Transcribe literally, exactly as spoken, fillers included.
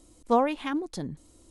Laurie Hamilton,